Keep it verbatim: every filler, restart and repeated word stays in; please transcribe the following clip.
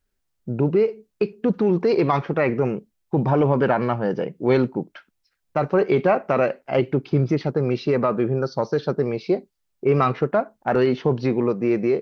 ডুবে একটু তুলতে এই মাংসটা একদম খুব ভালোভাবে রান্না হয়ে যায়, ওয়েল কুকড। তারপরে এটা তারা একটু খিমচির সাথে মিশিয়ে বা বিভিন্ন সসের সাথে মিশিয়ে এই মাংসটা আর ওই সবজিগুলো দিয়ে দিয়ে